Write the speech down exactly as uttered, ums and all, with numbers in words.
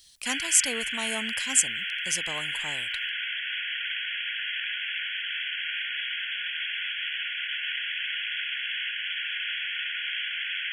Can't I stay with my own cousin? Isabel inquired.